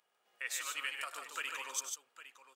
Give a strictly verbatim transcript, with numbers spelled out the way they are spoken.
E sono diventato un pericoloso, un pericoloso.